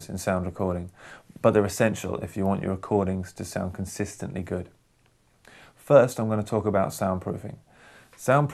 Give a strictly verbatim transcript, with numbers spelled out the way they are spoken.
in sound recording, but they're essential if you want your recordings to sound consistently good. First, I'm going to talk about soundproofing. Soundproofing